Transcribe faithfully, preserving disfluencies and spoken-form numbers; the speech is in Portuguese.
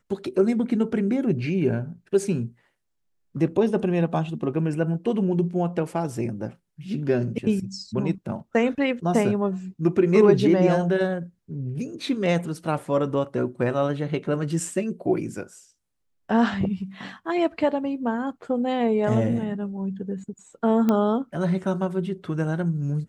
Porque eu lembro que no primeiro dia, tipo assim, depois da primeira parte do programa, eles levam todo mundo para um hotel fazenda. Gigante, assim, Isso. bonitão. Sempre tem Nossa, uma no primeiro lua de dia ele mel. anda vinte metros para fora do hotel com ela, ela já reclama de cem coisas. Ai, ai, é porque era meio mato, né? E ela não É, era muito dessas. Aham. ela reclamava de tudo, ela era muito